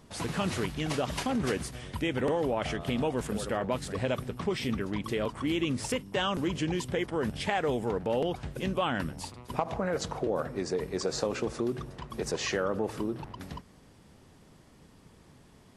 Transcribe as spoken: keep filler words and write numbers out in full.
the country in the hundreds. David Orwasher came over from Starbucks to head up the push into retail, creating sit-down, read your newspaper, and chat over a bowl environments. Popcorn at its core is a, is a social food. It's a shareable food.